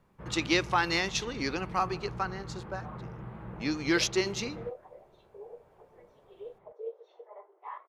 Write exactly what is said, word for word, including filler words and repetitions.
to give financially, you're going to probably get finances back to you. You, you're stingy?